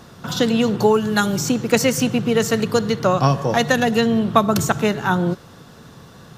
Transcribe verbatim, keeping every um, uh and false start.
Actually, yung goal ng C P, kasi C P P na sa likod nito, Opo. ay talagang pabagsakin ang